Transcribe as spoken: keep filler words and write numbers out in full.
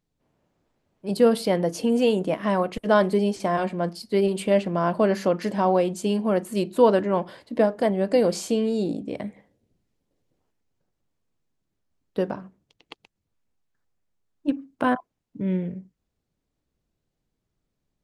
你就显得亲近一点。哎，我知道你最近想要什么，最近缺什么，或者手织条围巾，或者自己做的这种，就比较感觉更有新意一点，对吧？一般，嗯。